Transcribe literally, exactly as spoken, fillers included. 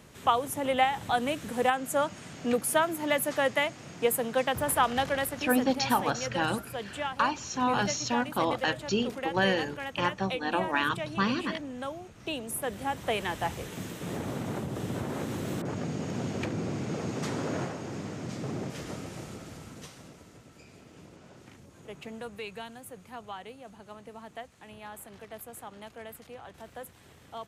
पाऊस झालेला आहे, अनेक घरांचं नुकसान झाल्याचं कळतंय। या संकटाचा सामना करण्यासाठी Through the telescope, I saw a circle of deep blue at the little round planet. नऊ टीम सध्या तैनात आहेत। प्रचंड वेगानं सध्या वारे या भागामध्ये वाहतात आणि या संकटाचा सामना करण्यासाठी अर्थातच